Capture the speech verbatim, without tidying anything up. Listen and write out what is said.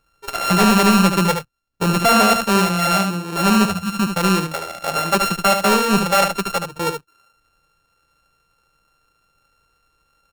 حاجات غريبة كده. والبتاع ده أصلا يعني مهم في جسم الفريق، ما عندكش دفاع قوي ومش هتعرف تكسب بطولة.